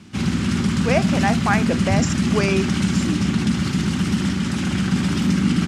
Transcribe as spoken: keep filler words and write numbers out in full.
Where can I find the best Kuih Suji?